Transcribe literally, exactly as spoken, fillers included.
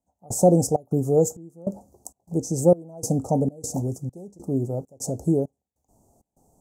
are settings like reverse reverb, which is very nice in combination with gated reverb that's up here.